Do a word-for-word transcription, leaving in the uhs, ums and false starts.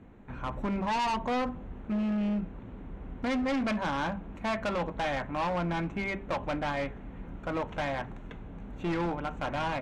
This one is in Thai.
นะครับคุณพ่อก็อืมไม่ไม่มีปัญหาแค่กระโหลกแตกเนาะวันนั้นที่ตกบันไดกระโหลกแตกชิวรักษาได้